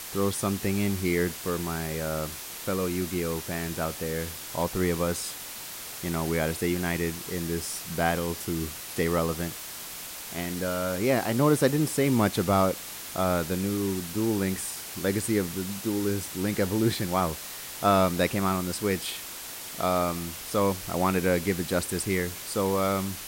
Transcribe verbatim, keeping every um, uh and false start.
throw something in here for my uh, fellow Yu-Gi-Oh fans out there. All three of us, you know, we gotta stay united in this battle to stay relevant. And uh, yeah, I noticed I didn't say much about uh, the new Duel Links, Legacy of the Duelist Link Evolution. Wow, um, that came out on the Switch. Um, so I wanted to give it justice here. So um,